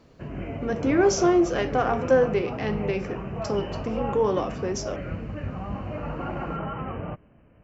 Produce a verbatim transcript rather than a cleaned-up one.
material science I thought after they end they could so they can go a lot of places